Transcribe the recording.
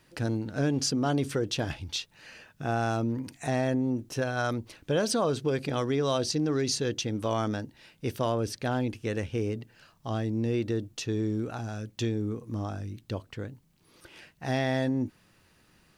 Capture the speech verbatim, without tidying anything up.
can earn some money for a change. Um, and um, but as I was working, I realised in the research environment, if I was going to get ahead, I needed to uh, do my doctorate. And